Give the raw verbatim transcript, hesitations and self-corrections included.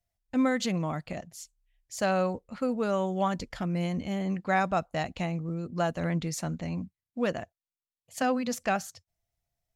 emerging markets. So who will want to come in and grab up that kangaroo leather and do something with it? So we discussed